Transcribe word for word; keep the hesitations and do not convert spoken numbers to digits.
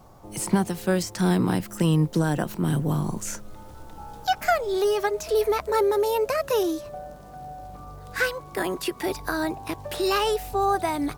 It's not the first time I've cleaned blood off my walls. You can't leave until you've met my mummy and daddy. I'm going to put on a play for them